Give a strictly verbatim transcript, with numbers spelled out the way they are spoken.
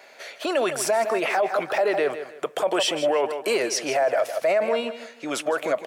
He knew exactly how competitive the publishing world is. He had a family. He was working a